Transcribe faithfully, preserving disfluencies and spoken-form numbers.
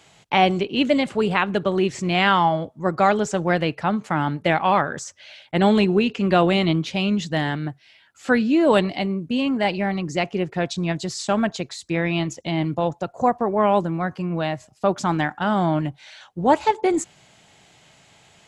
And even if we have the beliefs now, regardless of where they come from, they're ours. And only we can go in and change them. For you, and, and being that you're an executive coach and you have just so much experience in both the corporate world and working with folks on their own, what have been